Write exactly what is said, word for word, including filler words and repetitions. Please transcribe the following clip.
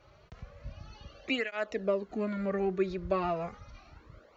пираты балконом роба ебала